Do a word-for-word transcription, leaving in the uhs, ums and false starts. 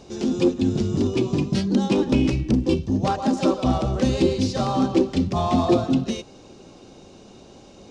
What a separation on the